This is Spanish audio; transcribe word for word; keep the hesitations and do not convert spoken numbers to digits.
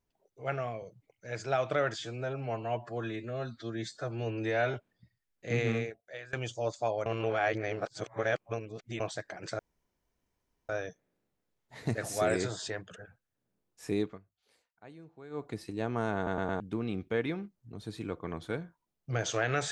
Bueno, es la otra versión del Monopoly, ¿no? El turista mundial. Ujú. Eh, es de mis juegos favoritos. No hay nadie más se puede, y no se cansa de, de jugar eso Sí, siempre. sí. pa. Hay un juego que se llama Dune Imperium, no sé si lo conoces. Me suena